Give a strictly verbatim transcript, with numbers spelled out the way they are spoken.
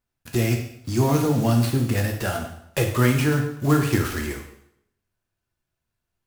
Day, you're the ones who get it done. At Grainger, we're here for you.